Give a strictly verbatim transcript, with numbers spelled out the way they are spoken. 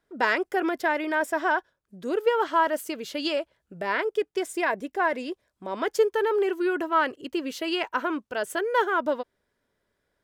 ब्याङ्क्कर्मचारिणा सह दुर्व्यवहारस्य विषये ब्याङ्क् इत्यस्य अधिकारी मम चिन्तनं निर्व्यूढवान् इति विषये अहं प्रसन्नः अभवम्।